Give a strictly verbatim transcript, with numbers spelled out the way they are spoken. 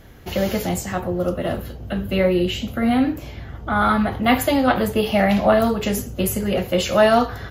I feel like it's nice to have a little bit of a variation for him. Um, next thing I got was the herring oil, which is basically a fish oil.